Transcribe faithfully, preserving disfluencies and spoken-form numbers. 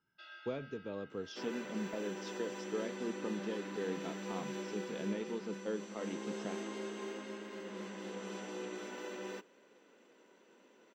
Web developers shouldn't embed their scripts directly from jQuery dot com since it enables a third party to track